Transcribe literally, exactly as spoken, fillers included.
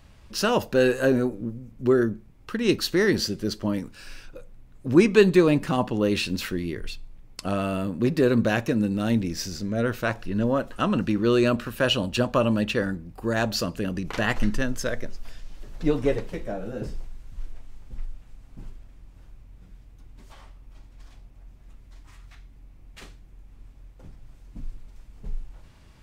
itself, but I mean, we're pretty experienced at this point. We've been doing compilations for years. Uh, we did them back in the nineties. As a matter of fact, you know what? I'm going to be really unprofessional, jump out of my chair and grab something. I'll be back in ten seconds. You'll get a kick out of this.